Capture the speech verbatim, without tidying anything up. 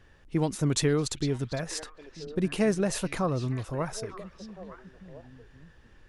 He wants the materials to be of the best, but he cares less for colour than the thoracic.